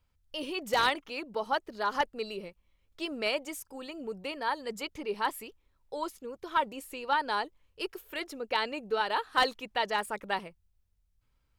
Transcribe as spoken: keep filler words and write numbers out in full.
ਇਹ ਜਾਣ ਕੇ ਬਹੁਤ ਰਾਹਤ ਮਿਲੀ ਹੈ ਕੀ ਮੈਂ ਜਿਸ ਕੂਲਿੰਗ ਮੁੱਦੇ ਨਾਲ ਨਜਿੱਠ ਰਿਹਾ ਸੀ, ਉਸ ਨੂੰ ਤੁਹਾਡੀ ਸੇਵਾ ਨਾਲ ਇੱਕ ਫਰਿੱਜ ਮਕੈਨਿਕ ਦੁਆਰਾ ਹੱਲ ਕੀਤਾ ਜਾ ਸਕਦਾ ਹੈ।